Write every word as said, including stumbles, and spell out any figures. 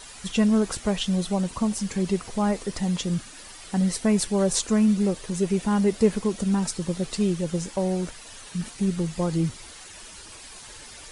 His general expression was one of concentrated, quiet attention, and his face wore a strained look as if he found it difficult to master the fatigue of his old, enfeebled body.